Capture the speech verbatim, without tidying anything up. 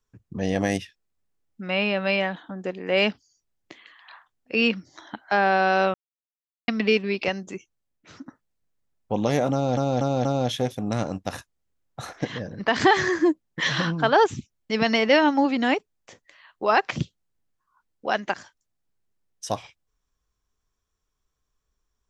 مية مية. مية مية الحمد لله. ايه؟ آه... نعمل ايه الويكند دي؟ والله أنا أنا أنا شايف إنها أنتخ يعني. انت خلاص، يبقى نقلبها موفي نايت واكل وانتخ. صح.